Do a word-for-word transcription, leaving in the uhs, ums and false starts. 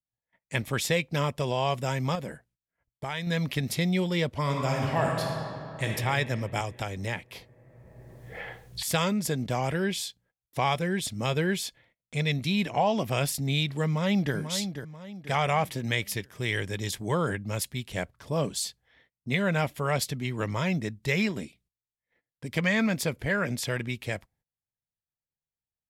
And forsake not the law of thy mother. Bind them continually upon thine heart, and tie them about thy neck. Sons and daughters, fathers, mothers, and indeed all of us need reminders. Reminder, reminder, God often makes it clear that His word must be kept close, near enough for us to be reminded daily. The commandments of parents are to be kept